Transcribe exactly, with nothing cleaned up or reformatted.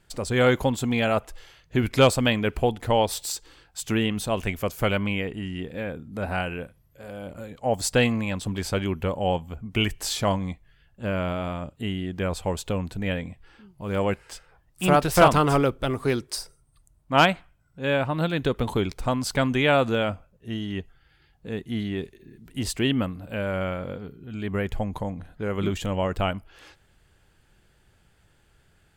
Alltså jag har ju konsumerat hutlösa mängder podcasts, streams och allting för att följa med i eh, den här eh, avstängningen som Blizzard gjorde av Blitzchung eh, i deras Hearthstone-turnering. Och det har varit för intressant. Att, för att han höll upp en skylt? Nej, eh, han höll inte upp en skylt. Han skanderade i i, i streamen uh, Liberate Hong Kong, The Revolution of Our Time.